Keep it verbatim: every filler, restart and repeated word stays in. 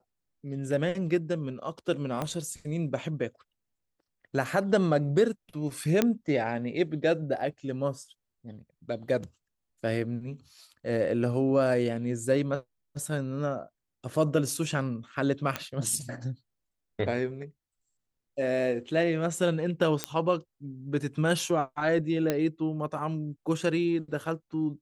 من زمان جدا، من اكتر من عشر سنين بحب اكل، لحد ما كبرت وفهمت يعني ايه بجد اكل مصر. يعني ده بجد، فاهمني؟ آه اللي هو يعني ازاي مثلا ان انا افضل السوشي عن حلة محشي مثلا. فاهمني؟ آه تلاقي مثلا انت واصحابك بتتمشوا عادي، لقيتوا مطعم كشري دخلتوا